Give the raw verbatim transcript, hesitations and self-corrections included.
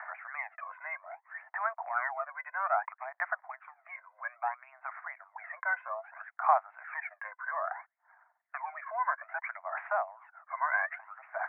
first remains to us, namely, to inquire whether we do not occupy different points of view when by means of freedom we think ourselves as causes efficient a priori, and when we form our conception of ourselves from our actions as effects.